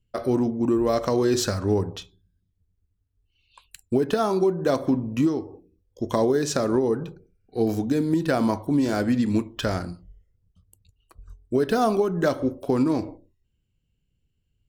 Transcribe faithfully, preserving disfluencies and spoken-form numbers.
oluguudo lwa Kaweesa Road. Wetanga odda ku ddyo ku Kaweesa Road ovuge mita amakumi abiri mu ttaano. Wetanga odda ku kkono